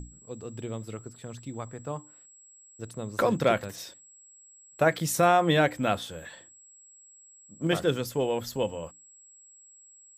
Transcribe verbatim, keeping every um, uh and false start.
od, odrywam wzrok od książki, łapię to, zaczynam kontrakt. Czytać. Taki sam jak nasze. Myślę, tak. że słowo w słowo.